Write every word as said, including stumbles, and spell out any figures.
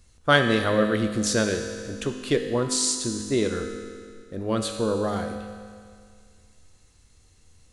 Finally, however, he consented and took Kit once to the theater and once for a ride.